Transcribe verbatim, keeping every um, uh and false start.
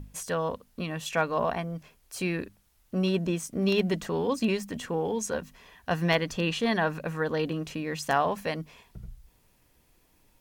still, you know, struggle and to need these need the tools, use the tools of of meditation, of, of relating to yourself. And